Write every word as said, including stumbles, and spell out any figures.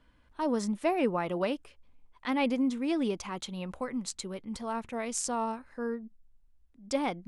I wasn't very wide awake, and I didn't really attach any importance to it until after I saw her dead.